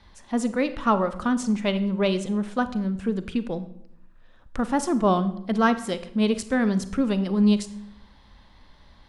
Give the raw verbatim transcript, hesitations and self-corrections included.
has a great power of concentrating the rays and reflecting them through the pupil. Professor Bohn at Leipzig made experiments proving that when the ex